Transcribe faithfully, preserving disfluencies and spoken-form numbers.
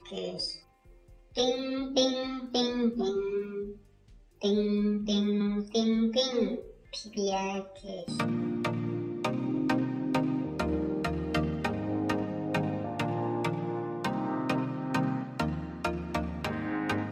Cause ding ding ding ding ding ding ding ding 피비알 case.